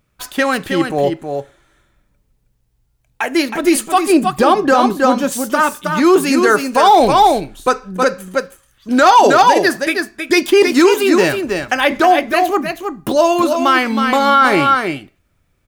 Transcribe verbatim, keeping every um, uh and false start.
killing people. Killing people. I, these, but I, these, but fucking, these fucking dum-dums would just would stop, stop using, using their, phones. their phones. But, but, but, but no, no, they just, they, they just, they, they keep they using, keep using them. them. And I don't, and I don't that's what, that's what blows, blows my, my mind. mind.